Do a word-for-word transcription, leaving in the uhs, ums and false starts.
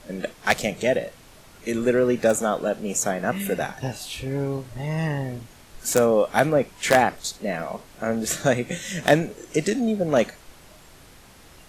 and I can't get it. It literally does not let me sign up for that. That's true, man. So I'm like trapped now. I'm just like, and it didn't even like